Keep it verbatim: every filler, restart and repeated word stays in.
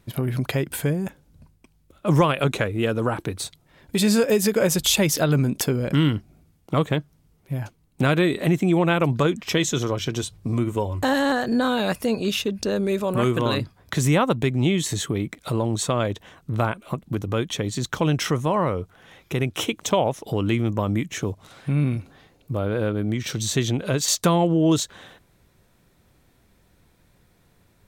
He's probably from Cape Fear. Oh, right, okay, yeah, the rapids. Which is a, it's a, it's a chase element to it. Mm. Okay. Yeah. Now, do, anything you want to add on boat chasers, or I should just move on? Uh, no, I think you should uh, move on move rapidly. Because the other big news this week, alongside that with the boat chase, is Colin Trevorrow getting kicked off, or leaving by mutual mm. by a uh, mutual decision, at Star Wars